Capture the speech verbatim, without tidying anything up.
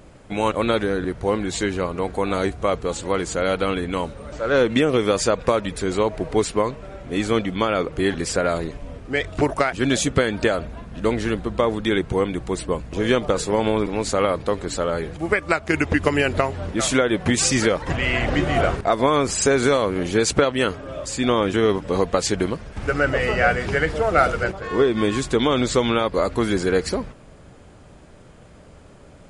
Moi, on a des, des problèmes de ce genre, donc on n'arrive pas à percevoir les salaires dans les normes. Le salaire est bien reversé à part du Trésor pour Postbank, mais ils ont du mal à payer les salariés. Mais pourquoi? Je ne suis pas interne, donc je ne peux pas vous dire les problèmes de Postbank. Je viens percevoir mon, mon salaire en tant que salarié. Vous faites là que depuis combien de temps? Je suis là depuis six heures. Les midi là? Avant seize heures, j'espère bien. Sinon, je vais repasser demain. Demain, mais il y a les élections là, le vingt-sept. Oui, mais justement, nous sommes là à cause des élections.